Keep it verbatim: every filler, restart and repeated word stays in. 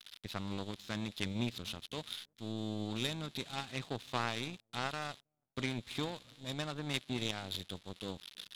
πιθανολογώ ότι θα είναι και μύθος αυτό, που λένε ότι α, έχω φάει, άρα πριν πιω, εμένα δεν με επηρεάζει το ποτό.